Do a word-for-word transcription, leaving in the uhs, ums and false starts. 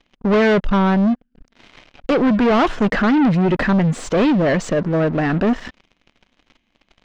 Whereupon, "It would be awfully kind of you to come and stay there," said Lord Lambeth.